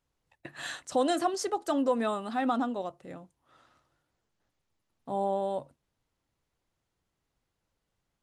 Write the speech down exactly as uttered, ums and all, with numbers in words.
저는 삼십억 정도면 할 만한 것 같아요. 어,